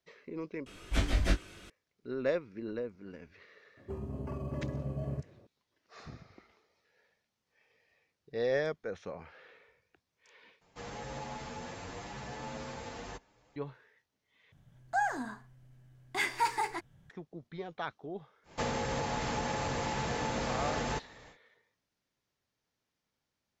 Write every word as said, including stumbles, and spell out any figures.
E não tem... Leve, leve, leve. É, pessoal. E ó. Ah. Que o cupim atacou.